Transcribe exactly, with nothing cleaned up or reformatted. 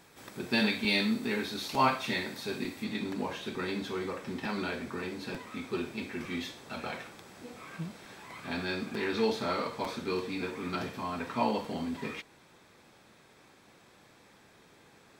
But then again, there is a slight chance that if you didn't wash the greens or you got contaminated greens, that you could have introduced a bug. Yeah. And then there is also a possibility that we may find a coliform infection.